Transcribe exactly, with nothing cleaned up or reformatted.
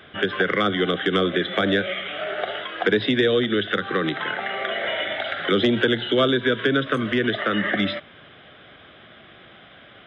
Desde Radio Nacional de España, preside hoy nuestra crónica. Los intelectuales de Atenas también están tristes.